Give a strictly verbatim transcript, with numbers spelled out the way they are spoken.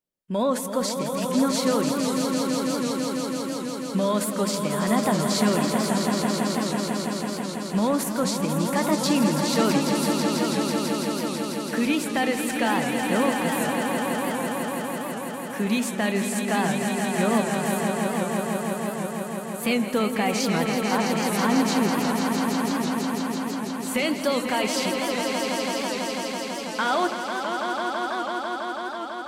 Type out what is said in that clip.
もう少しで敵の勝利。もう少しであなたの勝利。もう少しで味方チームの勝利。クリスタルスカーへようこそ。クリスタルスカーへようこそ。戦闘開始まであとさんじゅうびょう。戦闘開始。青